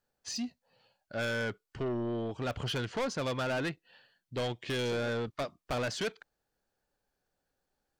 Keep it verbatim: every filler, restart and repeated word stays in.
si euh, pour la prochaine fois, ça va mal aller. Donc, euh, par, par la suite,